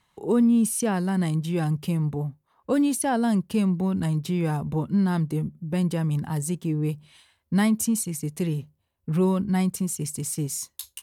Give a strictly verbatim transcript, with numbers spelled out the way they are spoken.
Onyeisiala Naịjirịa nke mbụ Onyeisiala nke mbụ Naịjirịa bụ Nnamdi Benjamin Azikiwe (nineteen sixty-three ruo nineteen sixty-six).